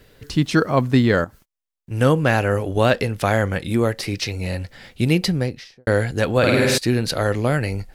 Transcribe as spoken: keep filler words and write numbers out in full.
Teacher of the Year. No matter what environment you are teaching in, you need to make sure that what your students are learning